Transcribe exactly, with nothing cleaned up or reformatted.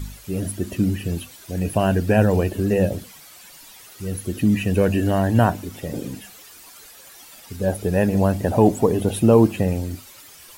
The institutions, when they find a better way to live, the institutions are designed not to change. The best that anyone can hope for is a slow change,